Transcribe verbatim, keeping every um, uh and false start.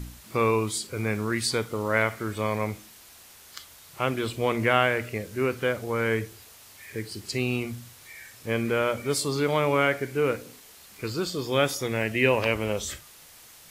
posts and then reset the rafters on them. I'm just one guy. I can't do it that way. It takes a team. And uh, this was the only way I could do it. Because this is less than ideal, having us